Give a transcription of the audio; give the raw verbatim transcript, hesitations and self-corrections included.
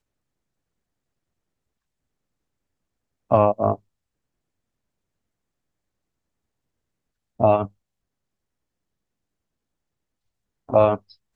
اه اه اه اه